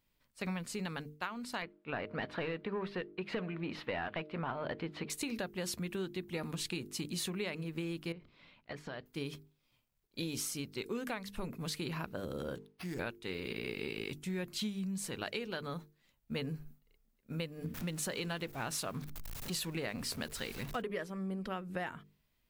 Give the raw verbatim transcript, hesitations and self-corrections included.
Så kan man sige, når man downcycler et materiale, det kunne eksempelvis være rigtig meget af det tekstil, der bliver smidt ud, det bliver måske til isolering i vægge, altså at det i sit udgangspunkt måske har været dyrt, øh, dyre jeans eller et eller andet, men, men, men så ender det bare som isoleringsmateriale. Og det bliver altså mindre værd.